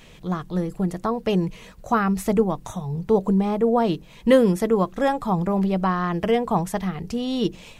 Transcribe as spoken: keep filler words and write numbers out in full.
หลักเลยควรจะต้องเป็นความสะดวกของตัวคุณแม่ด้วยหนึ่งสะดวกเรื่องของโรงพยาบาลเรื่องของสถานที่